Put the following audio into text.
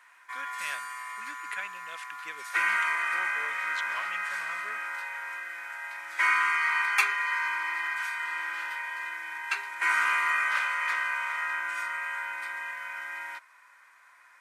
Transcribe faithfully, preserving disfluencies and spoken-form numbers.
Good man. Will you be kind enough to give a penny to a poor boy who is groaning from hunger?